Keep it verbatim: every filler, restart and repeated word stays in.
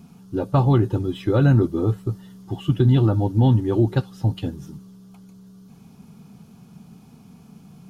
La parole est à Monsieur Alain Leboeuf, pour soutenir l'amendement numéro quatre cent quinze.